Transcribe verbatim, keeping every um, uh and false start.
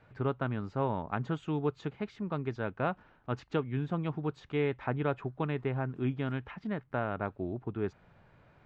들었다면서 안철수 후보 측 핵심 관계자가 직접 윤석열 후보 측의 단일화 조건에 대한 의견을 타진했다라고 보도했습니다.